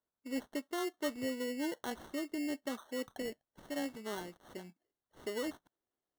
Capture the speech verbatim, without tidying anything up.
выступал подле Лулу особенной походкой с развальцем, свойственной